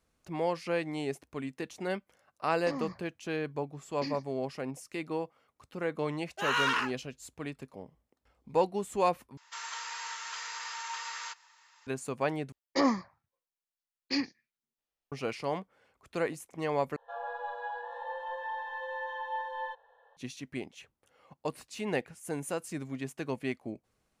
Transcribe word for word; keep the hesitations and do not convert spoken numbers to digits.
może nie jest polityczny, ale dotyczy Bogusława Wołoszańskiego, którego nie chciałbym mieszać z polityką. Bogusław rysowanie Rzeszą, która istniała w latach trzydzieści pięć. Odcinek Sensacji dwudziestego wieku